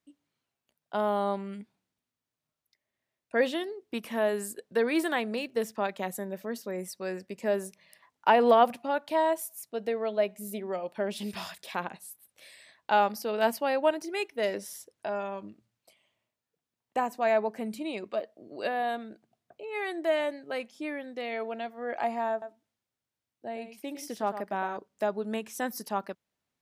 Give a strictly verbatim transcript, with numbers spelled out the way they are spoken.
um Persian, because the reason I made this podcast in the first place was because I loved podcasts, but there were like zero Persian podcasts. Um, so that's why I wanted to make this. Um, that's why I will continue. But um, here and then, like here and there, whenever I have like, like things, things to talk, talk about, about that would make sense to talk about.